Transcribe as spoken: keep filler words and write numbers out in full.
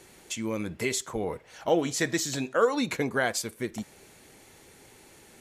you on the Discord. Oh, he said this is an early congrats to fifty.